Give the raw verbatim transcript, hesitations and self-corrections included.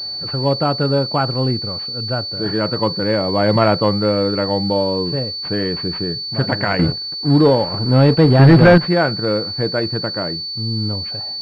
La gotata de quatre litros, exacte. Sí, que ja te contaré, vaya maratón de Dragon Ball. Sí. Sí, sí, sí. Vale. Z Kai. Uro. No he pillado. ¿Qué diferencia entre Z y Z Kai? No ho sé.